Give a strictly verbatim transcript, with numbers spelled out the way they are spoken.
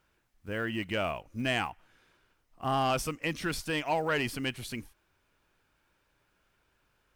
There you go. Now, uh, some interesting, already some interesting